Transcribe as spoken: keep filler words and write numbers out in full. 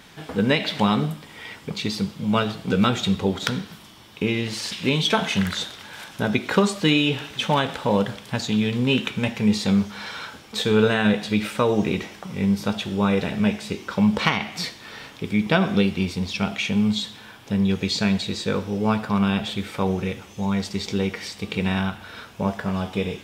The next one, which is the, one, the most important, is the instructions. Now, because the tripod has a unique mechanism to allow it to be folded in such a way that it makes it compact, if you don't read these instructions, then you'll be saying to yourself, well, why can't I actually fold it? Why is this leg sticking out? Why can't I get it